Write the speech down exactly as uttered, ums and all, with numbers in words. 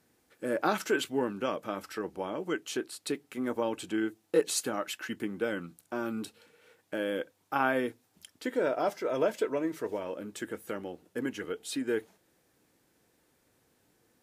Uh, after it's warmed up, after a while, which it's taking a while to do, it starts creeping down. And uh, I took a after I left it running for a while and took a thermal image of it. See the